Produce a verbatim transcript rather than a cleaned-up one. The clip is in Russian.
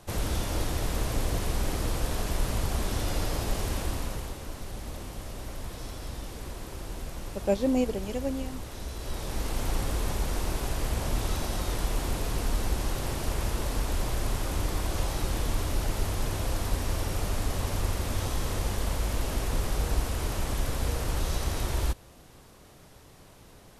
Покажи мои бронирования.